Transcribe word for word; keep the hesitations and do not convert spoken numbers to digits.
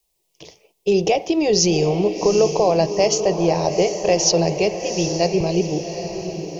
Il Getty Museum collocò la testa di Ade presso la Getty Villa di Malibù.